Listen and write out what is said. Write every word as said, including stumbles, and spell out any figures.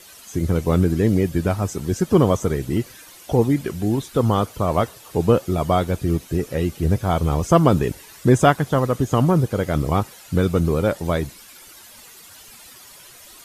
සිංහල ගුවන්විදුලියෙන් මේ දෙදහස් විසිතුන වසරේදී Covid booster මාත්‍රාවක් ඔබ ලබාගත යුත්තේ ඇයි කියන කාරණාව සම්බන්ධයෙන් මේ සාකච්ඡාවට අපි සම්බන්ධ කරගන්නවා මෙල්බන් නුවර වෛද්‍ය